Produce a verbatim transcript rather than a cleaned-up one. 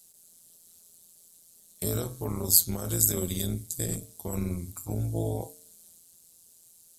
era por los mares de Oriente con rumbo